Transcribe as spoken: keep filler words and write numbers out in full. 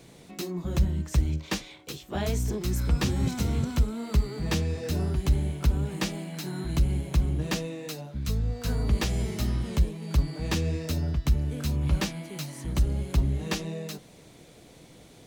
um Rücksicht. Ich weiß, du bist berüchtigt.